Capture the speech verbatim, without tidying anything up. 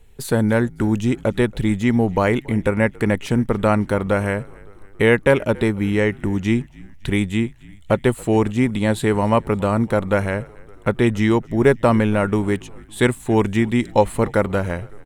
ਬੀ.ਐਸ.ਐਨ.ਐਲ to ਜੀ ਅਤੇ three G mobile internet connection ਪ੍ਰਦਾਨ ਕਰਦਾ ਹੈ। ਏਅਰਟੈੱਲ ਅਤੇ ਵੀ ਆਈ ਟੂ ਜੀ, ਥ੍ਰੀ ਜੀ ਅਤੇ ਫੋਰ ਜੀ ਦੀਆਂ ਸੇਵਾਵਾਂ ਪ੍ਰਦਾਨ ਕਰਦਾ ਹੈ ਅਤੇ ਜੀਓ ਪੂਰੇ ਤਾਮਿਲਨਾਡੂ ਵਿੱਚ ਸਿਰਫ਼ ਫੋਰ ਜੀ ਦੀ ਔਫ਼ਰ ਕਰਦਾ ਹੈ।